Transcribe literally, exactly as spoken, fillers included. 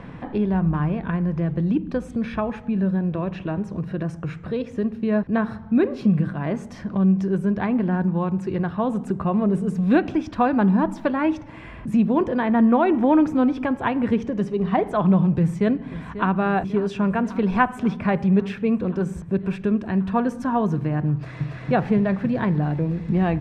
Ela May, eine der beliebtesten Schauspielerinnen Deutschlands, und für das Gespräch sind wir nach München gereist und sind eingeladen worden, zu ihr nach Hause zu kommen, und es ist wirklich toll, man hört es vielleicht, sie wohnt in einer neuen Wohnung, ist noch nicht ganz eingerichtet, deswegen halt es auch noch ein bisschen, aber hier ist schon ganz viel Herzlichkeit, die mitschwingt, und es wird bestimmt ein tolles Zuhause werden. Ja, vielen Dank für die Einladung. Ja,